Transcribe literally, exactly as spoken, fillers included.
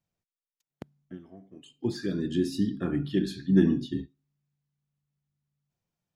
Elle rencontre Océane et Jessie avec qui elle se lie d'amitié.